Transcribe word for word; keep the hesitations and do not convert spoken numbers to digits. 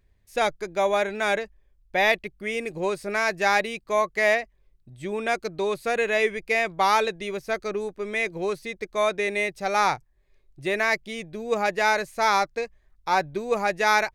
सक गवर्नर पैट क्विन घोषणा जारी कऽ कए जूनक दोसर रविकेँ बाल दिवसक रूपमे घोषित कऽ देने छलाह, जेना कि दू हजार सात आ दू हजार